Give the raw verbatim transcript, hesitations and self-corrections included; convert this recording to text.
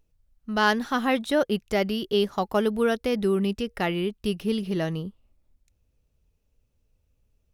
বান সাহাৰ্য ইত্যাদি এই সকলোবোৰতে দুৰ্নীতিকাৰীৰ টিঘিলঘিলনি